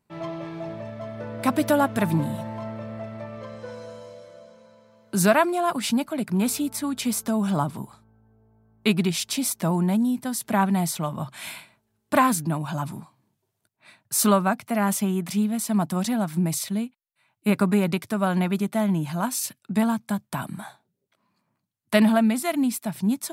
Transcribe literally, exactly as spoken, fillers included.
Kapitola první. Zora měla už několik měsíců čistou hlavu. I když čistou není to správné slovo. Prázdnou hlavu. Slova, která se jí dříve sama tvořila v mysli, jako by je diktoval neviditelný hlas, byla ta tam. Tenhle mizerný stav nicoty